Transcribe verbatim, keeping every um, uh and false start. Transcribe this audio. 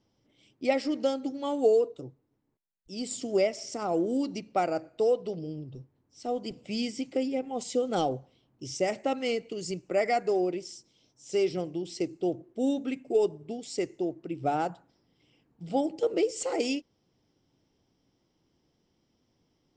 e ajudando um ao outro. Isso é saúde para todo mundo, saúde física e emocional. E certamente os empregadores, sejam do setor público ou do setor privado, vão também sair